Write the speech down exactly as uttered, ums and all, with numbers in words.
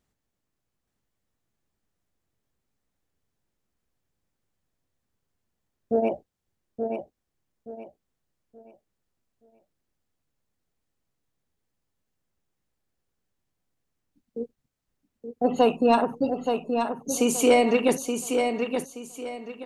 Efectiva- sí, efectiva- sí, sí, Enrique, sí, sí, Enrique, sí, sí, Enrique.